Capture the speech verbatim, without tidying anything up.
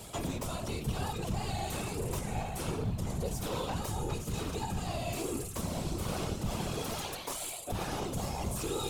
Everybody come hey, let's go out with the gang. Back to